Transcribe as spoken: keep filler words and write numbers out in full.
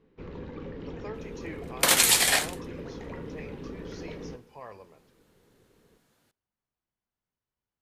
The thirty-two Irish counties retain two seats in Parliament.